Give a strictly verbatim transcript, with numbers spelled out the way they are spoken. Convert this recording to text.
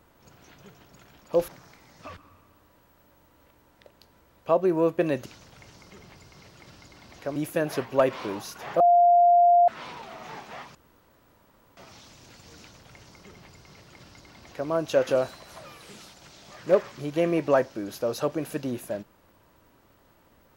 Hopefully. Probably would have been a de defensive blight boost. Oh. Come on, Cha-Cha. Nope, he gave me blight boost. I was hoping for defense.